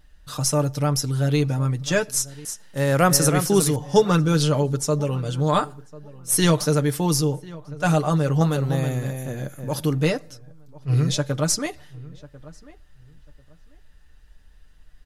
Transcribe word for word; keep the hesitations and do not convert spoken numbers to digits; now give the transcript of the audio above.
خسارة رامس الغريبة أمام الجيتس. رامس إذا بيفوزوا هم اللي بيرجعوا بيتصدروا المجموعة. سيهوكس إذا بيفوزوا انتهى الأمر هم اللي بأخذوا البيت بشكل رسمي.